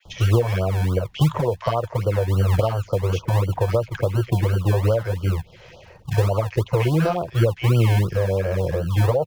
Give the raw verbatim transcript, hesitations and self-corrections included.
Uccisione al piccolo parco della Rimembranza dove sono ricordati i caduti delle due guerre di, della Vacca Torina, gli alpini eh, di Rocca